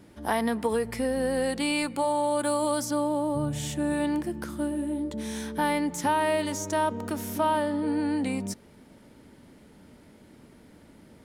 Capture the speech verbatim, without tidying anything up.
Eine Brücke, die Bodo so schön gekrönt. Ein Teil ist abgefallen, die